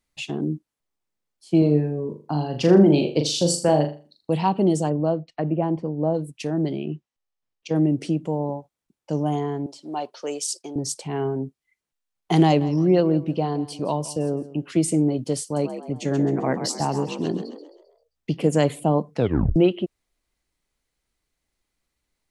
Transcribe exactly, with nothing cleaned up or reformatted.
to uh, Germany. It's just that what happened is I loved, I began to love Germany, German people, the land, my place in this town. And I really began to also increasingly dislike the German art establishment because I felt that making